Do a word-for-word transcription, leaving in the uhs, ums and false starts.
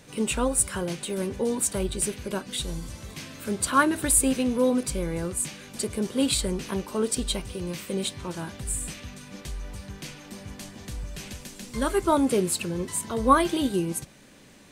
controls colour during all stages of production, from time of receiving raw materials to completion and quality checking of finished products. Lovibond instruments are widely used